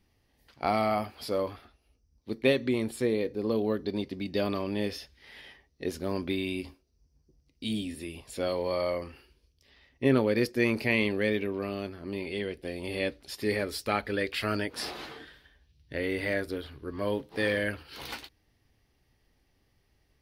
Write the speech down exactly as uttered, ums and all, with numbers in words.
Uh, so with that being said, the little work that needs to be done on this is going to be easy. So, uh, anyway, this thing came ready to run. I mean, everything. It had still has the stock electronics. It has the remote there.